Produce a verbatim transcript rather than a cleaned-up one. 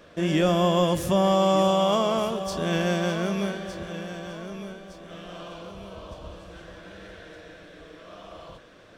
يا فاطمة